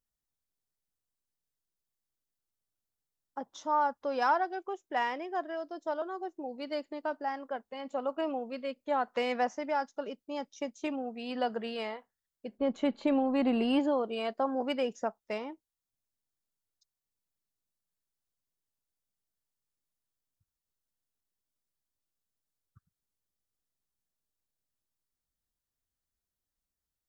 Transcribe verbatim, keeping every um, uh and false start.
अच्छा तो यार अगर कुछ प्लान ही कर रहे हो तो चलो ना, कुछ मूवी देखने का प्लान करते हैं। चलो कोई मूवी देख के आते हैं। वैसे भी आजकल इतनी अच्छी अच्छी मूवी लग रही है, इतनी अच्छी अच्छी मूवी रिलीज हो रही है, तो मूवी देख सकते हैं।